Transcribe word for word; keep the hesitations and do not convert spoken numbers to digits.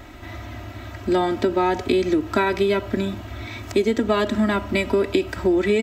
ਲਾਉਣ ਤੋਂ ਬਾਅਦ ਇਹ ਲੁੱਕ ਆ ਗਈ ਆਪਣੀ। ਇਹਦੇ ਤੋਂ ਬਾਅਦ ਹੁਣ ਆਪਣੇ ਕੋਲ ਇੱਕ ਹੋਰ ਹੇਅਰ